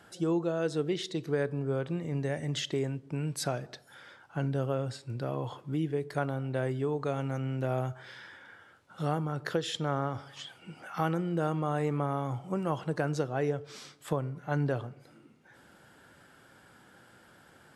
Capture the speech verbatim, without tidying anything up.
Yoga so wichtig werden würden in der entstehenden Zeit. Andere sind auch Vivekananda, Yogananda, Ramakrishna, Ananda Mayama und noch eine ganze Reihe von anderen.